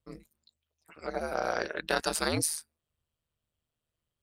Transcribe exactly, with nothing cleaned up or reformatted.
uh, data science.